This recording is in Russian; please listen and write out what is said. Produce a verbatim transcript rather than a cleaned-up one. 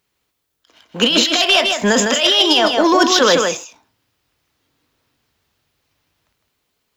Гришковец, настроение улучшилось.